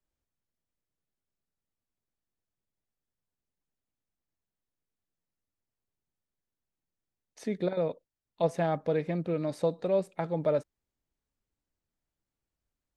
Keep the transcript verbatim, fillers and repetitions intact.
Sí, claro. O sea, por ejemplo, nosotros a comparación